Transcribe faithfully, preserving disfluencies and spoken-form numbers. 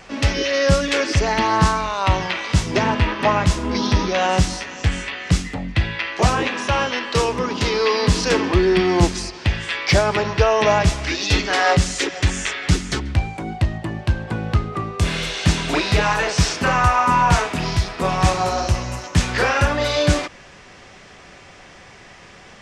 Feel yourself, that might be us. Flying silent over hills and roofs, come and go like peanuts. We are the star people coming.